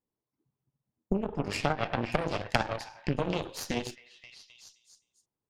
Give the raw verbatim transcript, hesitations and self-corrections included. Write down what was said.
Una porxada amb tres hectàrees dóna l'accés